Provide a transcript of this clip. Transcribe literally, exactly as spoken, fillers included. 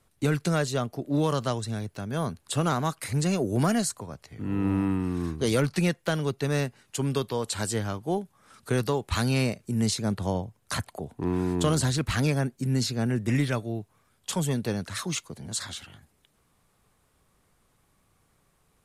열등하지 않고 우월하다고 생각했다면 저는 아마 굉장히 오만했을 것 같아요. 음. 그러니까 열등했다는 것 때문에 좀 더 더 자제하고 그래도 방에 있는 시간 더 갖고 음. 저는 사실 방에 있는 시간을 늘리라고 청소년 때는 다 하고 싶거든요. 사실은.